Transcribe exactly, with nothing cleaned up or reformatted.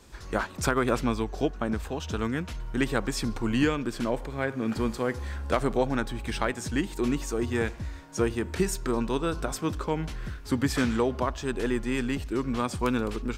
Ja, ich zeige euch erstmal so grob meine Vorstellungen. Will ich ja ein bisschen polieren, ein bisschen aufbereiten und so ein Zeug. Dafür braucht man natürlich gescheites Licht und nicht solche, solche Pissbirnen dort. Das wird kommen. So ein bisschen Low-Budget, L E D-Licht, irgendwas, Freunde, da wird mir